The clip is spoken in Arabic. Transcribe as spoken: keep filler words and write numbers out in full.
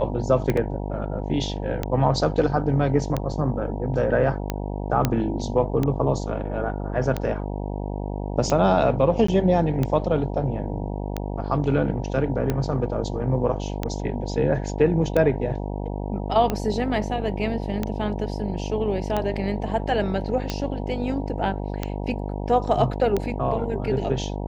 بالظبط كده. مفيش جمعة وسبت لحد ما جسمك أصلا ب- بيبدأ يريح، تعب الأسبوع كله خلاص، أنا عايز أرتاح. بس أنا بروح الجيم يعني من فترة للتانية يعني. الحمد لله إني مشترك بقالي مثلا بتاع أسبوعين ما بروحش، بس بس هي ستيل مشترك يعني. اه بس الجيم هيساعدك جامد في ان انت فعلا تفصل من الشغل، ويساعدك ان انت حتى لما تروح الشغل تاني يوم تبقى فيك طاقة اكتر وفيك اه باور كده ريفرش.